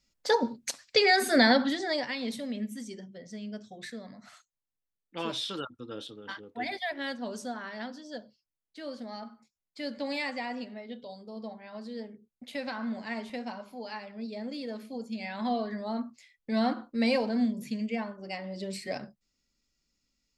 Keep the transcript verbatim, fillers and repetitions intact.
这种定生死难道不就是那个安野秀明自己的本身一个投射吗？啊，是的，是的，是的，是的，对的。完全就是他的投射啊。然后就是就什么就东亚家庭呗，就懂都懂。然后就是缺乏母爱，缺乏父爱，什么严厉的父亲，然后什么什么没有的母亲，这样子感觉就是。